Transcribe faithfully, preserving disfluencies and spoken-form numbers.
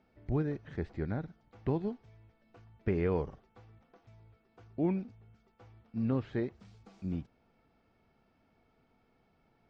puede gestionar todo peor. Un no sé ni